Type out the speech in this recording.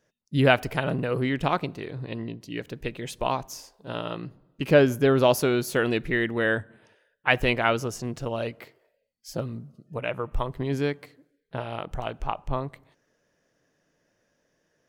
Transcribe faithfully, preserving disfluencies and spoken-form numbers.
you have to kind of know who you're talking to, and you have to pick your spots. Um, because there was also certainly a period where I think I was listening to like some whatever punk music, uh, probably pop punk.